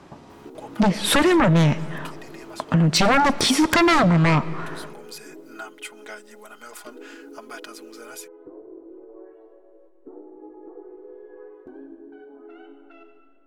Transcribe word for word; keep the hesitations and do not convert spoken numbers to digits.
でそれもね、あの自分で気づかないまま